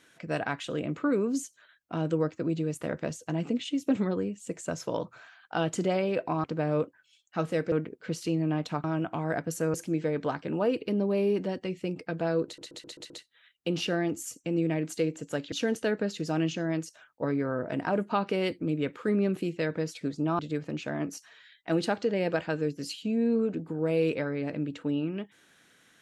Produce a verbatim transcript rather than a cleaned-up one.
that actually improves uh, the work that we do as therapists. And I think she's been really successful. Uh, today, I talked about how therapist Christine and I talk on our episodes can be very black and white in the way that they think about insurance in the United States. It's like your insurance therapist who's on insurance, or you're an out-of-pocket, maybe a premium fee therapist who's not to do with insurance. And we talked today about how there's this huge gray area in between.